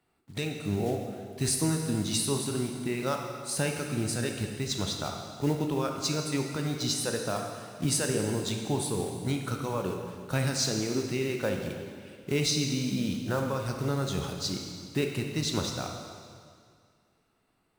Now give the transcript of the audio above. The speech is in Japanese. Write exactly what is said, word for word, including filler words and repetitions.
電空をテストネットに実装する日程が再確認され決定しました。このことはいちがつよっかに実施されたイーサリアムの実行層に関わる開発者による定例会議 エーシーディーイー ナンバーひゃくななじゅうはちで決定しました。